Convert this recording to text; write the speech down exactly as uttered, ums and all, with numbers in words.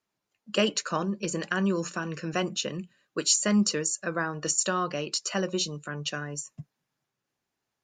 GateCon is an annual fan convention which centers around the Stargate television franchise.